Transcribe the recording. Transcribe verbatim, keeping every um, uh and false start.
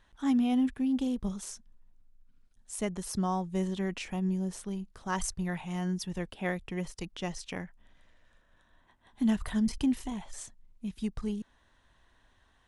"I'm Anne of Green Gables," said the small visitor tremulously, clasping her hands with her characteristic gesture. "And I've come to confess, if you please."